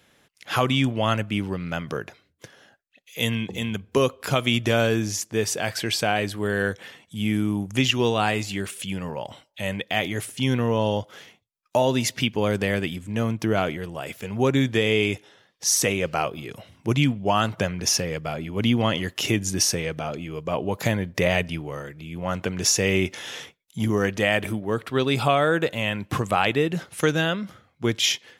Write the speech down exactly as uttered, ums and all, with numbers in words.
How do you want to be remembered? In in the book, Covey does this exercise where you visualize your funeral. And at your funeral, all these people are there that you've known throughout your life. And what do they say about you? What do you want them to say about you? What do you want your kids to say about you, about what kind of dad you were? Do you want them to say you were a dad who worked really hard and provided for them, which